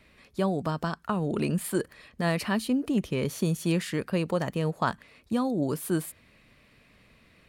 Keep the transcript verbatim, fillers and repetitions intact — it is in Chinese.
幺五八八二五零四。那查询地铁信息时可以拨打电话幺五四四。